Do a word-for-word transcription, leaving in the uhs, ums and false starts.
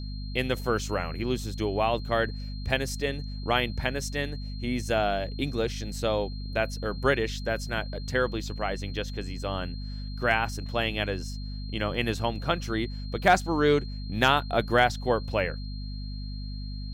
in the first round. He loses to a wild card. Peniston, Ryan Peniston, he's uh, English, and so that's or British. That's not terribly surprising just because he's on grass and playing at his, you know, in his home country. But Casper Ruud, not a grass court player.